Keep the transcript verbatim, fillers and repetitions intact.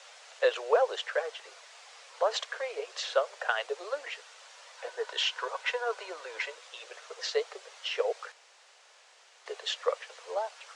as well as tragedy, must create some kind of illusion, and the destruction of the illusion, even for the sake of a joke, the destruction of the laughter.